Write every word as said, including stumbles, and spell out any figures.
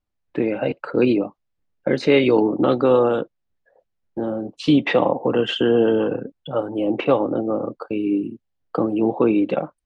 对，还可以哦，而且有那个嗯季票或者是呃年票，那个可以更优惠一点儿。